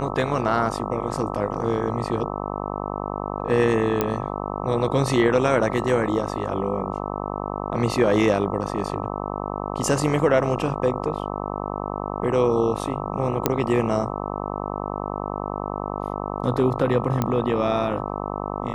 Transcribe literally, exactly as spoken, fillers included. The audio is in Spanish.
no tengo nada así para resaltar de, de mi ciudad. Eh, no, no considero la verdad que llevaría así algo a mi ciudad ideal, por así decirlo. Quizás sí mejorar muchos aspectos, pero sí, no, no creo que lleve nada. ¿No te gustaría, por ejemplo, llevar eh,